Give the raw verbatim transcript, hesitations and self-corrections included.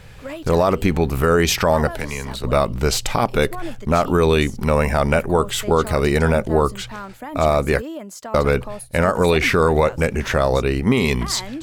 There are a lot of people with very strong opinions about this topic, not really knowing how networks work, how the internet works, uh, the of it, and aren't really sure what net neutrality means.